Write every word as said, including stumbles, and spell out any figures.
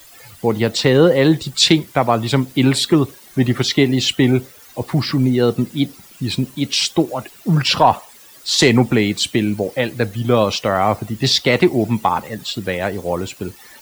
hvor de har taget alle de ting, der var ligesom elsket ved de forskellige spil, og fusioneret dem ind i sådan et stort ultra Xenoblade-spil, hvor alt er vildere og større, fordi det skal det åbenbart altid være i rollespil.